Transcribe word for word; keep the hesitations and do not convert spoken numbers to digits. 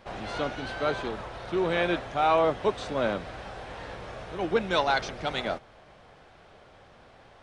He's something special. Two-handed power hook slam. Little windmill action coming up.